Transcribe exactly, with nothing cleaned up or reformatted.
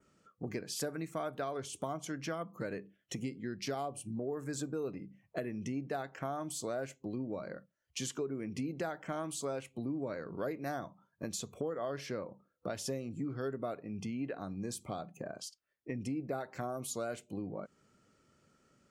We'll get a seventy-five dollars sponsored job credit to get your jobs more visibility at Indeed.com slash Blue Wire. Just go to Indeed.com slash Blue Wire right now and support our show by saying you heard about Indeed on this podcast. Indeed.com slash Blue Wire.